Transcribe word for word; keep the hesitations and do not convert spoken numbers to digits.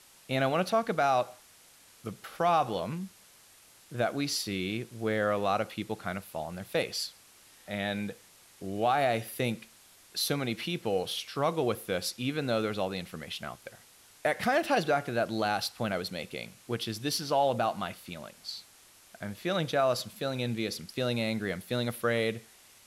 And I want to talk about the problem that we see where a lot of people kind of fall on their face, and why I think so many people struggle with this, even though there's all the information out there. It kind of ties back to that last point I was making, which is this is all about my feelings. I'm feeling jealous, I'm feeling envious, I'm feeling angry, I'm feeling afraid.